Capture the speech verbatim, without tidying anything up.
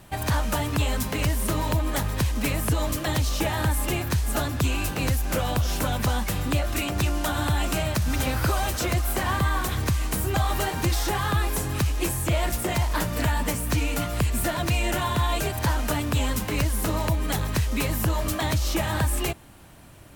Абонент безумно, безумно счастлив. Звонки из прошлого не принимает. Мне хочется снова дышать, и сердце от радости замирает. Абонент безумно, безумно счастлив.